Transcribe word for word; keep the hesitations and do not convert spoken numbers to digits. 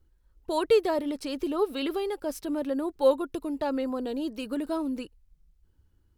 పోటీదారుల చేతిలో విలువైన కస్టమర్లను పోగొట్టుకుంటామేమోనని దిగులుగా ఉంది.